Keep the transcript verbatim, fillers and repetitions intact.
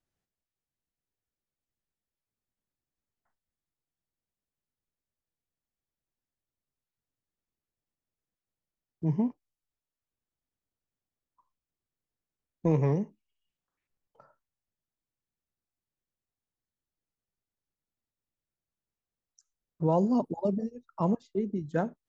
Hı hı. Hı hı. Valla olabilir ama şey diyeceğim.